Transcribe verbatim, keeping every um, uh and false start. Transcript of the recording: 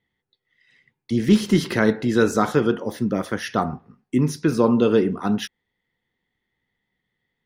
Die Wichtigkeit dieser Sache wird offenbar verstanden, insbesondere im Anschluss